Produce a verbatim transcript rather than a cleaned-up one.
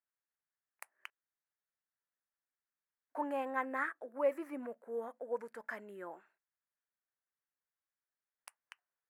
Kũng'eng'ana gwĩ thithimũkwo gũthutũkanio.